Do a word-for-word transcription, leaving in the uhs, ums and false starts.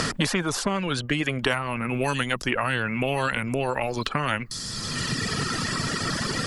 You see, the sun was beating down and warming up the iron more and more all the time.